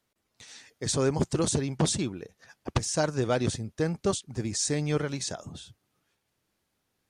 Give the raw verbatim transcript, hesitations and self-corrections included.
Eso demostró ser imposible, a pesar de varios intentos de diseño realizados.